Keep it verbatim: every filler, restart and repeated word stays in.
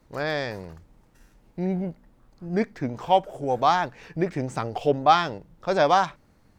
แม่งนึกถึงครอบครัวบ้างนึกถึงสังคมบ้างเข้าใจป่ะ